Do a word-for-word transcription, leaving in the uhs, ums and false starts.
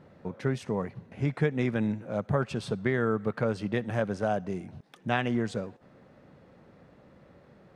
Well, true story. He couldn't even uh, purchase a beer because he didn't have his I D. ninety years old.